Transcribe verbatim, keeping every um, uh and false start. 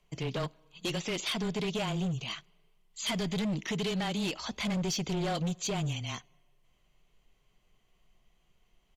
들도 이것을 사도들에게 알리니라. 사도들은 그들의 말이 허탄한 듯이 들려 믿지 아니하나